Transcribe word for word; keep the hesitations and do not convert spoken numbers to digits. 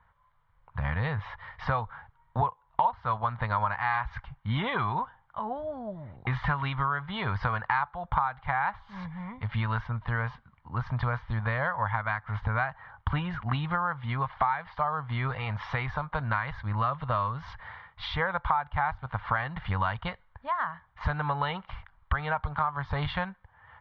There it is. So, well, also one thing I want to ask you oh. is to leave a review. So in Apple Podcasts, mm-hmm. if you listen through us, listen to us through there or have access to that, please leave a review, a five-star review, and say something nice. We love those. Share the podcast with a friend if you like it. Yeah. Send them a link. Bring it up in conversation.